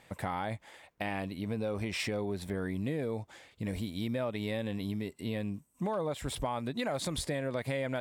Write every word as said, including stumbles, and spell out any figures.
Mackay. And even though his show was very new, you know, he emailed Ian, and Ian more or less responded, you know, some standard like, hey, I'm not